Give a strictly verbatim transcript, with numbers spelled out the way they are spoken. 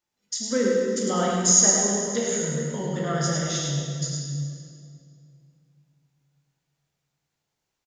Root lined several different organisations.